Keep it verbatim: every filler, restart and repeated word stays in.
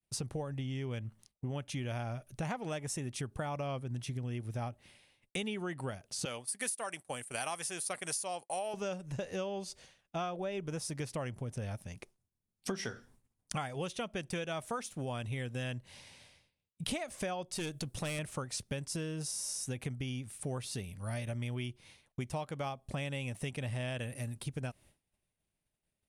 it's important to you, and we want you to have, to have a legacy that you're proud of and that you can leave without any regret. So it's a good starting point for that. Obviously, it's not going to solve all the, the ills, uh, Wade, but this is a good starting point today, I think. For sure. All right, well, let's jump into it. Uh, first one here then. You can't fail to to plan for expenses that can be foreseen, right? I mean, we we talk about planning and thinking ahead and, and keeping that